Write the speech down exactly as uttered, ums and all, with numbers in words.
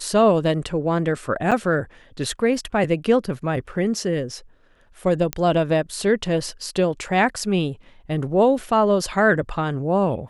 So then to wander forever, disgraced by the guilt of my princes. For the blood of Apsyrtus still tracks me, and woe follows hard upon woe.